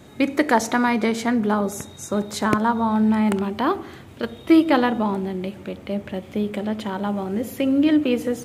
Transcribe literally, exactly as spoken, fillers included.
With customization blouse. So చాలా బాగున్నాయి అన్నమాట. ప్రతి కలర్ బాగుందండి, పెట్టే ప్రతి కలర్ చాలా బాగుంది. Single pieces